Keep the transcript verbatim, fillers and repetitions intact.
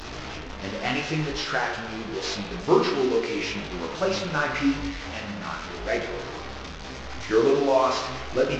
And anything that's tracking you will see the virtual location of your replacement I P and not your regular one. If you're a little lost, let me